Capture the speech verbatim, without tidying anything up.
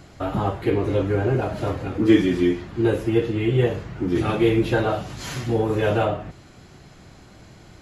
आपके मतलब जो है ना डॉक्टर साहब का जी जी जी नसीहत यही है जी, आगे इंशाल्लाह बहुत ज्यादा